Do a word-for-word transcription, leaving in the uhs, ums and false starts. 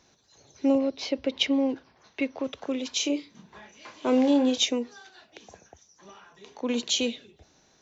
Ну вот все почему пекут куличи, а мне нечем куличи.